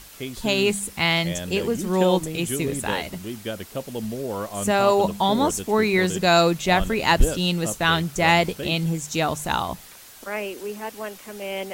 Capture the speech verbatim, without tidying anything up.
case, and, and it was uh, ruled me, a Julie, suicide. We've got a couple of more on so top of the almost four years ago, Jeffrey Epstein was found dead in his jail cell. Right. We had one come in